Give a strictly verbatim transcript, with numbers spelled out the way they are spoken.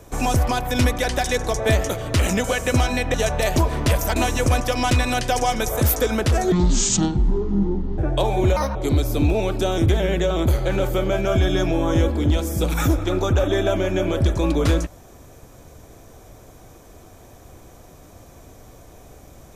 Must smart till me get a lick up there. Anywhere the money they are there. Yes, I know you want your money, not a want me say. Still me tell you. Oh Lord, give me some more time, get down. Enough of me no lily more you kunyasa. Jungo dalila me ne mate Congolese.